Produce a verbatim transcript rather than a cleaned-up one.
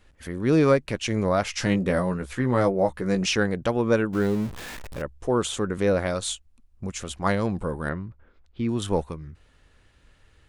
If you really like catching the last train down, a three-mile walk, and then sharing a double-bedded room at a poor sort of ale house, which was my own program, he was welcome.